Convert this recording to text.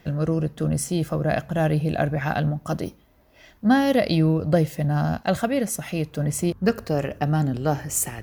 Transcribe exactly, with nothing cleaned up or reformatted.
المرور التونسي فور إقراره الأربعاء المنقضي. ما رأي ضيفنا الخبير الصحي التونسي دكتور أمان الله السعد؟